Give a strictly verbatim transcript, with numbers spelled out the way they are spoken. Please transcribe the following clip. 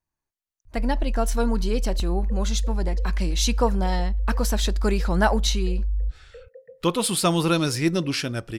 Tak napríklad svojmu dieťaťu môžeš povedať, aké je šikovné, ako sa všetko rýchlo naučí. Toto sú samozrejme zjednodušené príklady.